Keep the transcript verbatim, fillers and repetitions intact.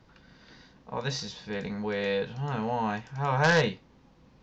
Oh, this is feeling weird. I don't know why. Oh, hey!